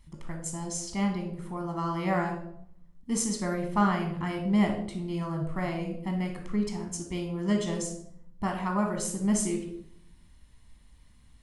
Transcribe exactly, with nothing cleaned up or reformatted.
The princess, standing before La Valliere. This is very fine, I admit, to kneel and pray, and make a pretense of being religious, but however submissive,